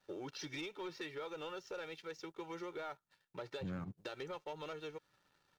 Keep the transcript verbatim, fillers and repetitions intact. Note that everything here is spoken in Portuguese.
O tigrinho que você joga não necessariamente vai ser o que eu vou jogar. Mas da, da mesma forma nós dois vamos